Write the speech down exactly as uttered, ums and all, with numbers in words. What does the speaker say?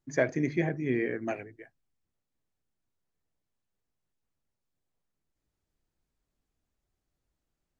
سالتني فيها دي المغرب يعني.